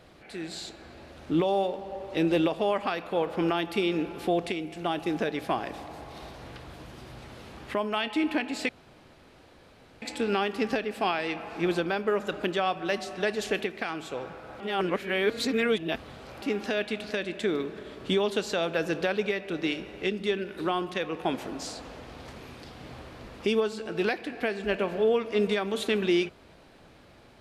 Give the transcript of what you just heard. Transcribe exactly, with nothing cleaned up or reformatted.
Is law in the Lahore High Court from nineteen fourteen to nineteen thirty-five. From nineteen twenty-six to nineteen thirty-five, he was a member of the Punjab Leg Legislative Council. nineteen thirty to thirty-two, he also served as a delegate to the Indian Round Table Conference. He was the elected president of All India Muslim League